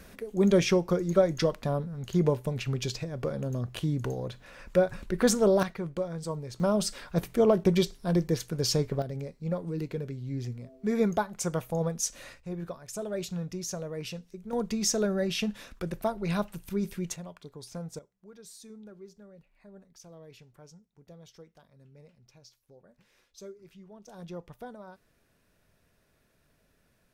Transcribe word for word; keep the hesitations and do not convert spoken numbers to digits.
Windows shortcut, you got a drop down, and keyboard function, we just hit a button on our keyboard. But because of the lack of buttons on this mouse, I feel like they just added this for the sake of adding it. You're not really going to be using it. Moving back to performance, here we've got acceleration and deceleration. Ignore deceleration, but the fact we have the three three ten optical sensor would assume there is no inherent acceleration present. We'll demonstrate that in a minute and test for it. So if you want to add your Profendo app,